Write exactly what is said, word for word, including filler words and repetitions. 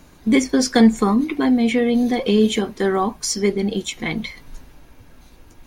This was confirmed by measuring the age of the rocks within each bend.